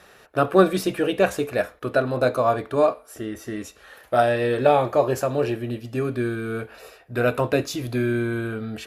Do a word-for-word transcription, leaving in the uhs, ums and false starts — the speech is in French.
D'un point de vue sécuritaire, c'est clair. Totalement d'accord avec toi. C'est, c'est, c'est- bah, là encore récemment, j'ai vu les vidéos de, de la tentative de,